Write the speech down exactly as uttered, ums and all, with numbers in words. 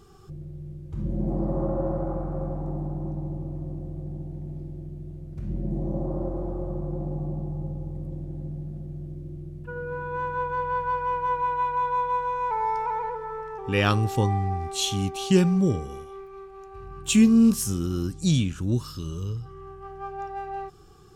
凉风起天末，君子意如何？